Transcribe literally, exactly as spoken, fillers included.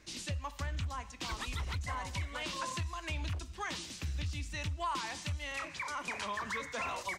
She said my friends like to call me exotic and lame. I said my name is the Prince. Then she said why? I said man, I don't know, I'm just a hell of